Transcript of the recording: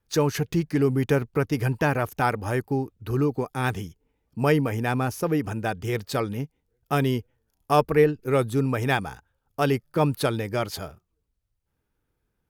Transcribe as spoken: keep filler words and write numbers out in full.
चौँसट्ठी kilometre प्रतिघन्टा रफ्तार भएको धुलोको आँधी मई महिनामा सबैभन्दा धेर चल्ने अनि अप्रेल र जुन महिनामा अलिक कम चल्ने गर्छ।